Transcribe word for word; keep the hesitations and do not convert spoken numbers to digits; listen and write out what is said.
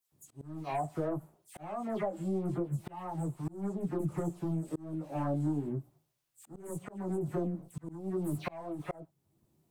Also, I don't know about you, but God has really been pushing in on me. Even as someone who's been believing and following Christ